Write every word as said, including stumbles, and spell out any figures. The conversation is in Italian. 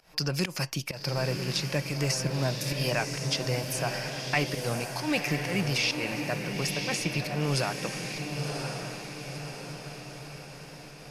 Ho fatto davvero fatica a trovare delle città che dessero una vera precedenza ai pedoni. Come criteri di scelta per questa classifica hanno usato